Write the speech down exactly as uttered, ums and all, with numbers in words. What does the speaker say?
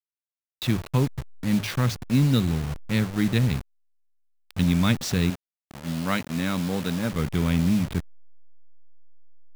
to hope and trust in the Lord every day. And you might say, right now more than ever do I need to